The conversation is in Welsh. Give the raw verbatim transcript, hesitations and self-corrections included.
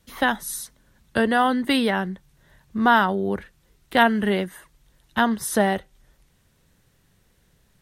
Cymdeithas yno yn fuan, mawr, ganrif, amser.